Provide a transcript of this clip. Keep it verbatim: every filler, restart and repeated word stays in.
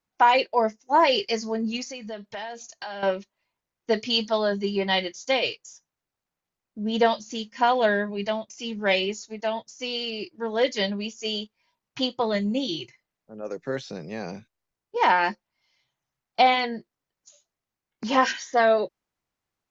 Fight or flight is when you see the best of the people of the United States. We don't see color, we don't see race, we don't see religion, we see people in need. Another person, yeah. Yeah. And yeah, so